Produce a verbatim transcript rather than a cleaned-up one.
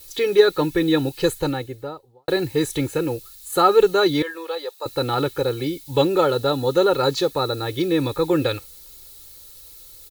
East India ಕಂಪನಿಯ ಮುಖ್ಯಸ್ಥನಾಗಿದ್ದ Warren ಹೇಸ್ಟಿಂಗ್ಸನು ಸಾವಿರದ ಏಳುನೂರ ಎಪ್ಪತ್ತ ನಾಲ್ಕರಲ್ಲಿ ಬಂಗಾಳದ ಮೊದಲ ರಾಜ್ಯಪಾಲನಾಗಿ ನೇಮಕಗೊಂಡನು.